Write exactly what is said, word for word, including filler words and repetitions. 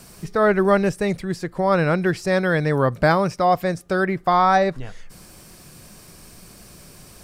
He started to run this thing through Saquon and under center, and they were a balanced offense, thirty-five. Yeah.